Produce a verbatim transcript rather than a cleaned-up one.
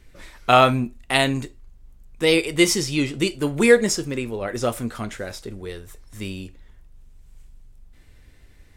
Um, and they this is usually... The, the weirdness of medieval art is often contrasted with the